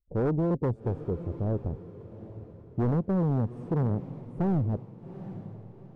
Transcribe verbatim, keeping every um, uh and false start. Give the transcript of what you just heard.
工業都市として栄えた。夢タウンや秩父のさんはち